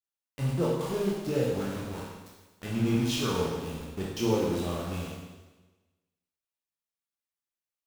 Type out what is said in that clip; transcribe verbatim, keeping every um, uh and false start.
And though clear dead were in the world, and you may be sure, O King, that joy was our name.